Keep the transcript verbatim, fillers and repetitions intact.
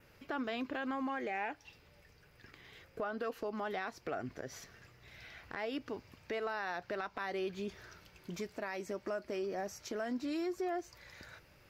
Também para não molhar quando eu for molhar as plantas. Aí pela, pela parede de trás eu plantei as tilandízias.